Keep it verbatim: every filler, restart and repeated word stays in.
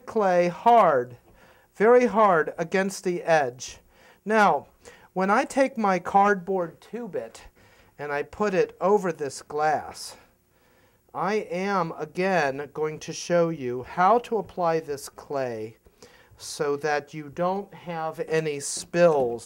clay hard, very hard against the edge. Now, when I take my cardboard two-bit and I put it over this glass, I am again going to show you how to apply this clay so that you don't have any spills